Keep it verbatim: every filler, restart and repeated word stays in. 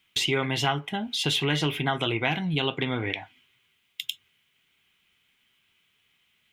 La pressió més alta s'assoleix al final de l'hivern i a la primavera.